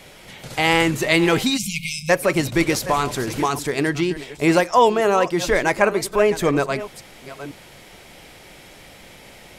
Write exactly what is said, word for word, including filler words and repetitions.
And, and you know, he's, that's like his biggest sponsor is Monster Energy. And he's like, oh man, I like your shirt. And I kind of explained to him that like,